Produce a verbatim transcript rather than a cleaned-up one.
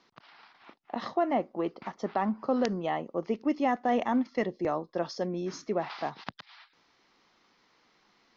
Ychwanegwyd at y banc o luniau o ddigwyddiadau anffurfiol dros y mis diwethaf.